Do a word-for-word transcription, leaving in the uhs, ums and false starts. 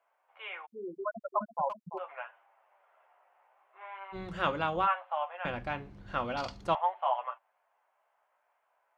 ที่จะต้องซ้อมเพิ่มนะอืมหาเวลาว่างซ้อมให้หน่อยละกันหาเวลาจองห้องซ้อมอ่ะ